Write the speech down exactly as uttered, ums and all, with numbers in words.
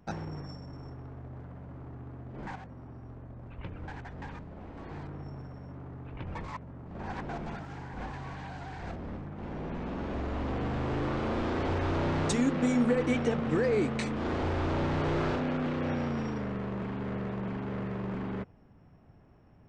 To be ready to brake.